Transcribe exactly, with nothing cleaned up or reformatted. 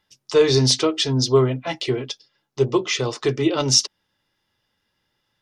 If those instructions were inaccurate, the bookshelf could be unstable.